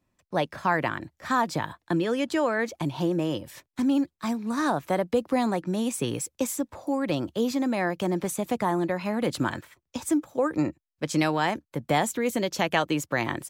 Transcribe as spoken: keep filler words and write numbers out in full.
Like Cardon, Kaja, Amelia George, and Hey Mave. I mean, I love that a big brand like Macy's is supporting Asian American and Pacific Islander Heritage Month. It's important. But you know what? The best reason to check out these brands